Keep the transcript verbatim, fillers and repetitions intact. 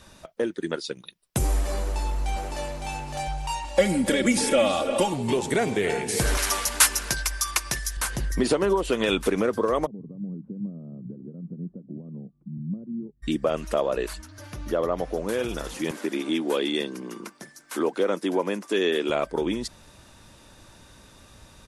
el primer segmento. Entrevista con los grandes. Mis amigos, en el primer programa abordamos el tema del gran tenista cubano Mario Iván Tavares. Ya hablamos con él, nació en Tirijigua, ahí en lo que era antiguamente la provincia